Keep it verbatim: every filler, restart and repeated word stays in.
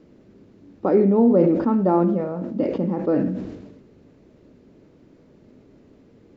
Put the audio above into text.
But you know when you come down here that can happen